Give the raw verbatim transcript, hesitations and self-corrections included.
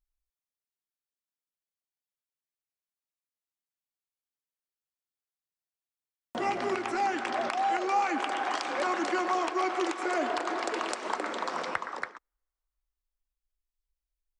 Run through the tape in life. Never give up. Run through the tape.